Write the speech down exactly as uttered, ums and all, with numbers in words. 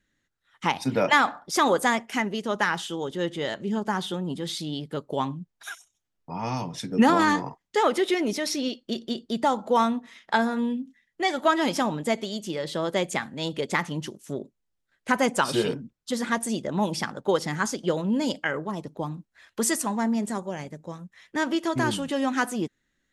嗨，是的。那像我在看 Vito 大叔，我就会觉得 Vito 大叔你就是一个光。哇、哦，是个光哦。对，我就觉得你就是一一一一道光。嗯，那个光就很像我们在第一集的时候在讲那个家庭主妇，她在找寻就是她自己的梦想的过程，她是由内而外的光，不是从外面照过来的光。那 Vito 大叔就用他自己